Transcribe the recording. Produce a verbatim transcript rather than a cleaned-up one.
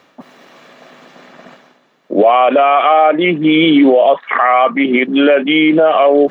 وعلى آله وأصحابه الذين أوفوا